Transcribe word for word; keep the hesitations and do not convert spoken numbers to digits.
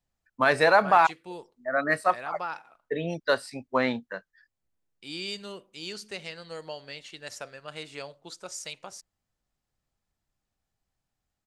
Mas era Mas, baixo, tipo, era nessa era ba... trinta, cinquenta. E, no, e os terrenos normalmente nessa mesma região custa cem para cima.